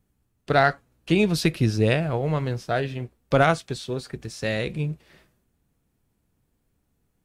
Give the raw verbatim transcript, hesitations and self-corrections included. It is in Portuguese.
para quem você quiser, ou uma mensagem para as pessoas que te seguem.